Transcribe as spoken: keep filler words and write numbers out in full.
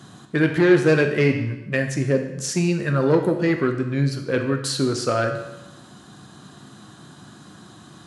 It appears that at Aden, Nancy had seen in a local paper the news of Edward's suicide.